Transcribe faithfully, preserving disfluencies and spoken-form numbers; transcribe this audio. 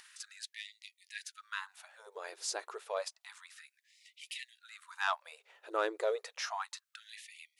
Destiny has bound it with that of a man for whom I have sacrificed everything. He cannot live without me, and I am going to try to die for him.